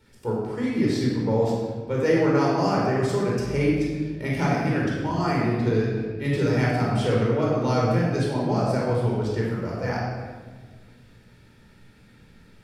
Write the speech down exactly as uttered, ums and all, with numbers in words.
for previous Super Bowls, but they were not live. They were sort of taped and kind of intertwined into, into the halftime show, but it wasn't a live event. This one was. That was what was different about that.